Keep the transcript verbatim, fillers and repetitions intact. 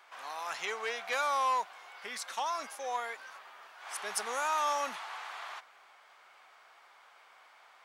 Oh, here we go. He's calling for it. Spins him around.